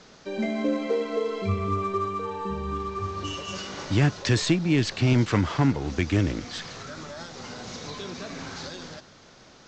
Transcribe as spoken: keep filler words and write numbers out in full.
Yet Ctesibius came from humble beginnings.